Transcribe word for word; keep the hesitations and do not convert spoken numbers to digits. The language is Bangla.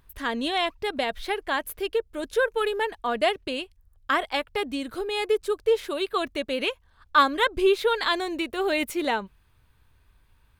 স্থানীয় একটা ব্যবসার কাছ থেকে প্রচুর পরিমাণ অর্ডার পেয়ে আর একটা দীর্ঘমেয়াদী চুক্তি সই করতে পেরে আমরা ভীষণ আনন্দিত হয়েছিলাম।